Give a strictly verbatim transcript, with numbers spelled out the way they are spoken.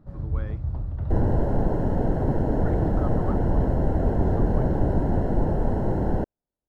of the way.